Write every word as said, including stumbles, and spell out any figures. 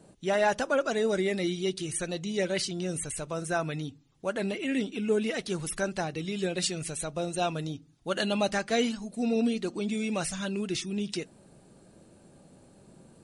Yaya taɓarɓarewar yanayi yake sanadiyar rashin yin sassaben zamani? Waɗanne irin illoli ake fuskanta dalilin rashin sassaben zamani? Waɗanne matakai hukumomi da ƙungiyoyi masu hannu da shuni ke